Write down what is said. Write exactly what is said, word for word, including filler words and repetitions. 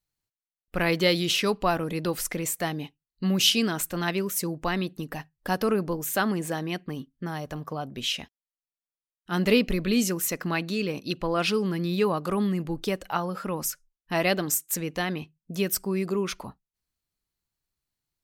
Пройдя еще пару рядов с крестами, мужчина остановился у памятника, который был самый заметный на этом кладбище. Андрей приблизился к могиле и положил на нее огромный букет алых роз, а рядом с цветами детскую игрушку.